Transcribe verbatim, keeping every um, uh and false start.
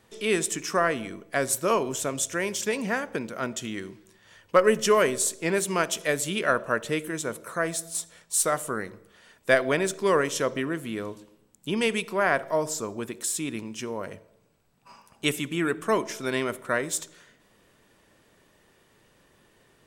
is to try you, as though some strange thing happened unto you. But rejoice, inasmuch as ye are partakers of Christ's suffering, that when his glory shall be revealed, ye may be glad also with exceeding joy. If ye be reproached for the name of Christ,